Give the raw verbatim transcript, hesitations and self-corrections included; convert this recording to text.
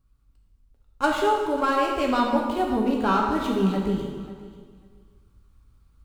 અશોક કુમારે તેમાં મુખ્ય ભૂમિકા ભજવી હતી.